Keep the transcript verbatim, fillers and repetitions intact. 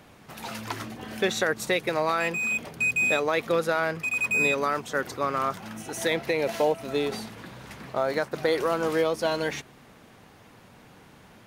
Fish starts taking the line, that light goes on, and the alarm starts going off. It's the same thing with both of these. Uh, you got the bait runner reels on there.